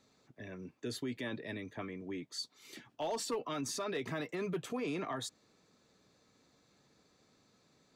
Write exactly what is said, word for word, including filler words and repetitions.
and this weekend and in coming weeks. Also on Sunday, kind of in between our